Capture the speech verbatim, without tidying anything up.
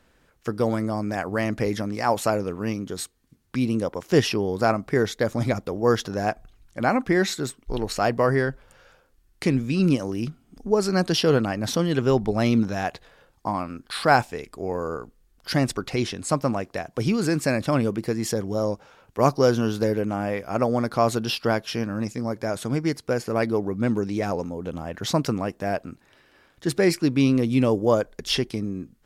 for going on that rampage on the outside of the ring, just beating up officials. Adam Pearce definitely got the worst of that. And Adam Pearce, just a little sidebar here, conveniently wasn't at the show tonight. Now, Sonya Deville blamed that on traffic or transportation, something like that. But he was in San Antonio because he said, well, Brock Lesnar's there tonight. I don't want to cause a distraction or anything like that. So maybe it's best that I go remember the Alamo tonight or something like that. And just basically being a you-know-what, a chicken